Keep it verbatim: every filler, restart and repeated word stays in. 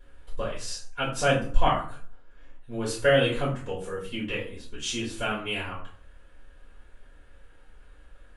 place outside the park and was fairly comfortable for a few days, but she has found me out.